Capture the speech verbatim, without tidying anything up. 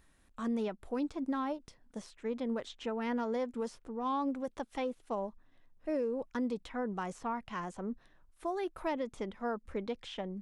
On the appointed night, the street in which Joanna lived was thronged with the faithful, who, undeterred by sarcasm, fully credited her prediction.